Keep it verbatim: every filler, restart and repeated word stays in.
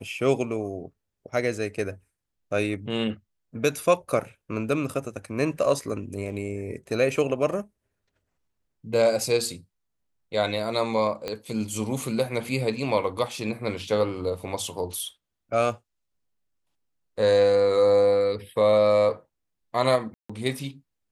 في الشغل و... وحاجة زي كده. طيب، امم بتفكر من ضمن خططك ان انت اصلا يعني تلاقي شغل بره؟ ده اساسي. يعني انا ما في الظروف اللي احنا فيها دي ما رجحش ان احنا نشتغل في مصر خالص. اه. آه ف انا وجهتي